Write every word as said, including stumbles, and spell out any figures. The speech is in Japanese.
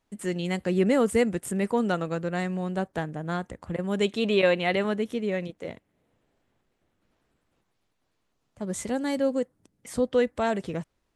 実になんか夢を全部詰め込んだのがドラえもんだったんだなって、これもできるように、あれもできるようにって。多分知らない道具相当いっぱいある気が。